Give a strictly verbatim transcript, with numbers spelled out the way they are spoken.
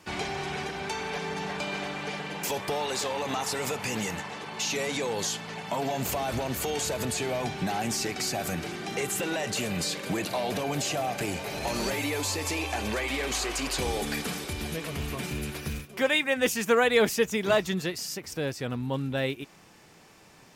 Football is all a matter of opinion. Share yours. oh one five one, four seven two oh, nine six seven. It's The Legends with Aldo and Sharpie on Radio City and Radio City Talk. Good evening, this is the Radio City Legends. It's six thirty on a Monday.